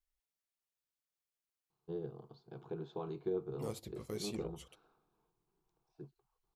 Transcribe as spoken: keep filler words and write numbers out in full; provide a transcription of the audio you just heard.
Et, heu, après le soir les cups, heu, non, Ah, c'était c'était pas c'était facile, hein, nickel, hein. surtout. C'est